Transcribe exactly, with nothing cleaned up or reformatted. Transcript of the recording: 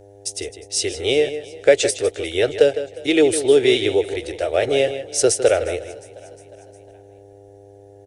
сильнее, качество клиента или условия его кредитования со стороны.